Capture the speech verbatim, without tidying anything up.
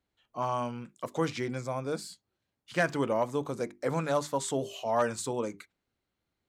Um, of course, Jaden's on this. He can't throw it off though, because like everyone else felt so hard and so like